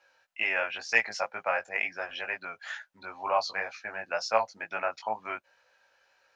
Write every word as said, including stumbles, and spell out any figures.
Et euh, je sais que ça peut paraître exagéré de, de vouloir se réaffirmer de la sorte, mais Donald Trump veut